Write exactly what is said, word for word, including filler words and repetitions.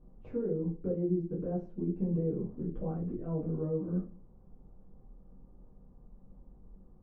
"True, but it is the best we can do," replied the elder Rover.